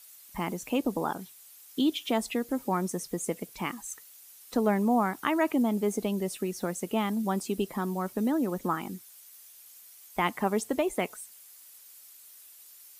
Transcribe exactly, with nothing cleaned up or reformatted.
Pat is capable of. Each gesture performs a specific task. To learn more, I recommend visiting this resource again once you become more familiar with Lion. That covers the basics.